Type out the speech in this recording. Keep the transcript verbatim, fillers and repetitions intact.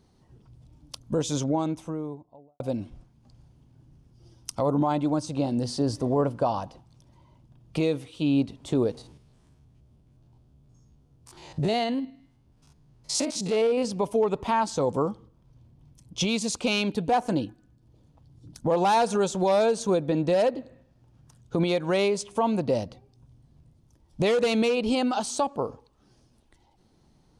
verses one through eleven. I would remind you once again, this is the Word of God. Give heed to it. Then, six days before the Passover, Jesus came to Bethany, where Lazarus was, who had been dead, whom he had raised from the dead. There they made him a supper.